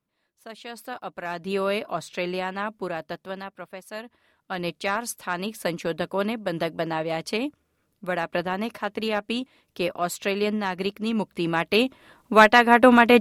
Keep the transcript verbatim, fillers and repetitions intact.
સશસ્ત્ર અપરાધીઓએ ઓસ્ટ્રેલિયાના પુરાતત્વના પ્રોફેસર અને ચાર સ્થાનિક સંશોધકોને બંધક બનાવ્યા છે. વડાપ્રધાને ખાતરી આપી કે ઓસ્ટ્રેલિયન નાગરિકની મુક્તિ માટે વાટાઘાટો માટે